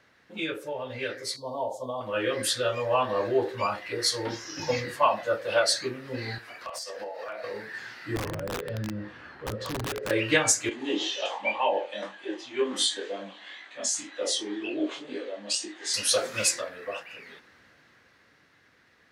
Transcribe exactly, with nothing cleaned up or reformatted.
Erfarenheter som man har från andra gömslen och andra våtmarker så kom vi fram till att det här skulle nog passa bra här och göra en, och jag tror att det är ganska unikt att man har en, ett gömsle där man kan sitta så lågt ner, där man sitter som sagt nästan i vatten.